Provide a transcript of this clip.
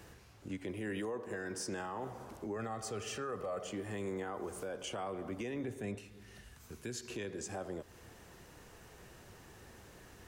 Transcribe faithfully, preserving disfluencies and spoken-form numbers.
You can hear your parents now. We're not so sure about you hanging out with that child. We're beginning to think that this kid is having a